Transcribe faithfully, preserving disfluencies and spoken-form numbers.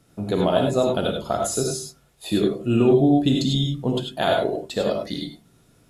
gemeinsam eine Praxis für Logopädie und Ergotherapie.